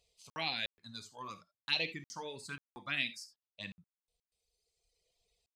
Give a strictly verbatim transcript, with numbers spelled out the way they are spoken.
thrive in this world of out-of-control central banks and